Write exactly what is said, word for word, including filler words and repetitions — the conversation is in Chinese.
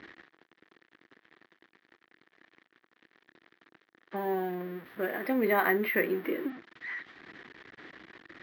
哦，对啊，这样比较安全一点。